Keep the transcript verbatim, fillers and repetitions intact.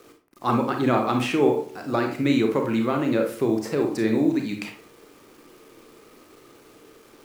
I'm, you know, I'm sure, like me, you're probably running at full tilt, doing all that you can